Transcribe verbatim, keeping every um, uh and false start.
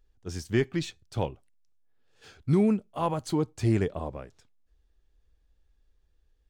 Das ist wirklich toll. Nun aber zur Telearbeit.